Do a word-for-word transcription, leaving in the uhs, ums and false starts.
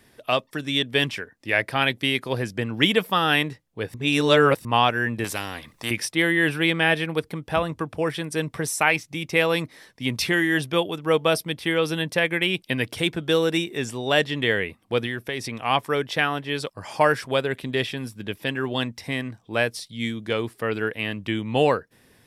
Up for the adventure. The iconic vehicle has been redefined with Wheeler modern design. The exterior is reimagined with compelling proportions and precise detailing. The interior is built with robust materials and integrity, and the capability is legendary. Whether you're facing off-road challenges or harsh weather conditions, the Defender one ten lets you go further and do more.